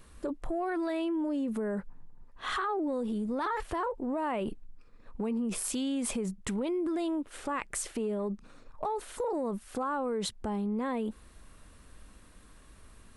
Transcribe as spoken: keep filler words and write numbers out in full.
The poor lame weaver, how will he laugh outright when he sees his dwindling flax field all full of flowers by night?